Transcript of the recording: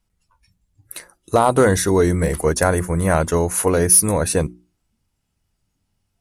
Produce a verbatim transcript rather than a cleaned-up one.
拉顿是位于美国加利福尼亚州弗雷斯诺县